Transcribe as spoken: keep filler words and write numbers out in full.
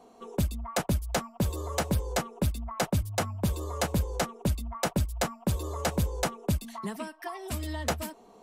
La vaca Lola, la vaca.